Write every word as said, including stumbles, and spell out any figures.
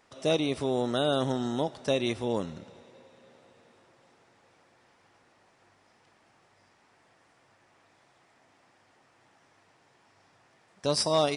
اقترفوا ما هم مقترفون. تصائب